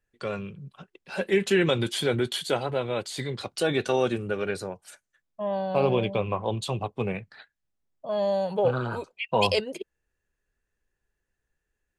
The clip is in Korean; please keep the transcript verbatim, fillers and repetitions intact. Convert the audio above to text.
약간 한 일주일만 늦추자 늦추자 하다가 지금 갑자기 더워진다 그래서 하다 보니까 어, 막 엄청 바쁘네. 어, 뭐, 아, 어, 엠디, 엠디